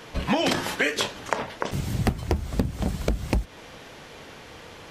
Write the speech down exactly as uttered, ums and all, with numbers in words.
Move, bitch!